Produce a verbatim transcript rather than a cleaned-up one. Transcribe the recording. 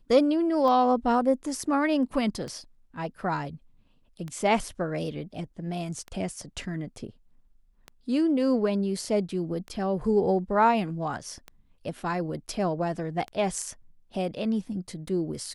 "Then you knew all about it this morning, Quintus," I cried, exasperated at the man's taciturnity. "You knew when you said you would tell who O'Brien was, if I would tell whether the S had anything to do with